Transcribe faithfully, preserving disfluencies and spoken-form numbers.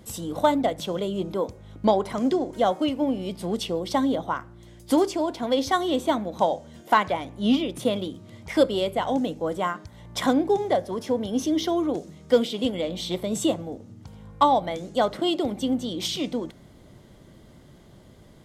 喜欢的球类运动，某程度要归功于足球商业化。足球成为商业项目后，发展一日千里，特别在欧美国家，成功的足球明星收入更是令人十分羡慕。澳门要推动经济适度